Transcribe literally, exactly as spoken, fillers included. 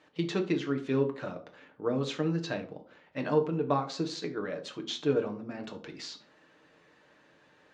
He took his refilled cup, rose from the table, and opened a box of cigarettes which stood on the mantelpiece.